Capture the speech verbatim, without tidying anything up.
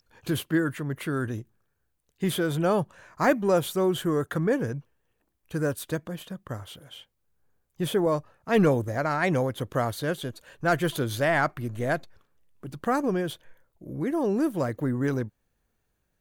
to spiritual maturity. He says, no, I bless those who are committed to that step-by-step process. You say, well, I know that. I know it's a process. It's not just a zap you get. But the problem is, we don't live like we really